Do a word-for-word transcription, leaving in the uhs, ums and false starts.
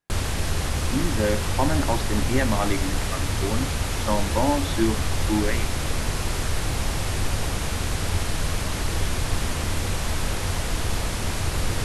Diese kommen aus dem ehemaligen Kanton Chambon-sur-Bouette.